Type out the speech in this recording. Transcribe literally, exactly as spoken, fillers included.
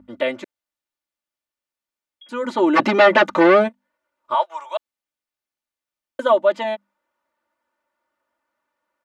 चड सवलती मेळटात खंय? हांव भुरगो जावपाचें.